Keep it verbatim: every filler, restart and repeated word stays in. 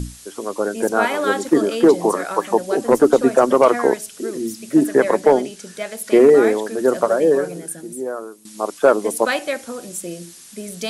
es una cuarentena de misiles. ¿Qué ocurre? Pues el propio capitán de barco dice, propone que o mejor para él sería marchar do